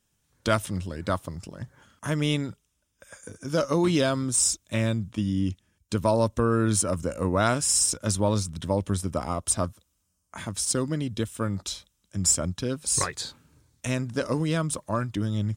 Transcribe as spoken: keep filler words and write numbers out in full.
Definitely, definitely. I mean, the O E Ms and the developers of the O S, as well as the developers of the apps, have have so many different incentives. Right. And the O E Ms aren't doing anything